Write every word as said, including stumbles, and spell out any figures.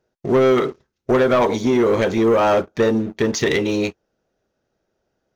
Well, what about you? Have you uh, been been to any